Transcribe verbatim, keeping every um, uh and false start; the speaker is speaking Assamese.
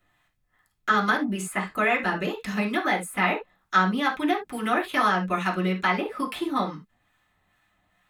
আমাক বিশ্বাস কৰাৰ বাবে ধন্যবাদ ছাৰ। আমি আপোনাক পুনৰ সেৱা আগবঢ়াবলৈ পালে সুখী হ'ম।